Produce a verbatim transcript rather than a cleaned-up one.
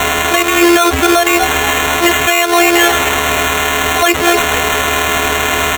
Maybe you know somebody else, his family now. Like them.